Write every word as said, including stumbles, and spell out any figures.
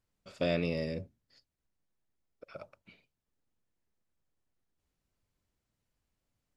فيعني